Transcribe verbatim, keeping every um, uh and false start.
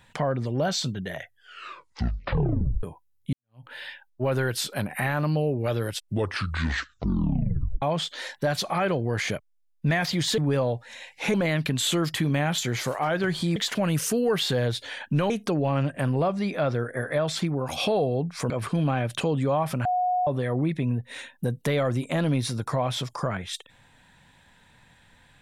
part of the lesson today. You know, whether it's an animal, whether it's what you just house, that's idol worship. Matthew six will, hey, man can serve two masters, for either he, six twenty-four says, no, hate the one and love the other, or else he were hold, from of whom I have told you often how they are weeping, that they are the enemies of the cross of Christ.